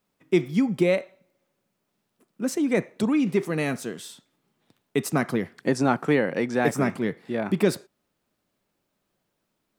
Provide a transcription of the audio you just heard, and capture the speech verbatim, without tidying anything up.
if you get, let's say you get three different answers, it's not clear. It's not clear. Exactly. It's not clear. Yeah. Because